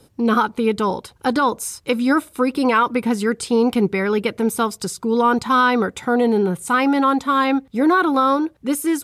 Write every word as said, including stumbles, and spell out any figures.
not the adult. Adults, if you're freaking out because your teen can barely get themselves to school on time or turn in an assignment on time, you're not alone. This is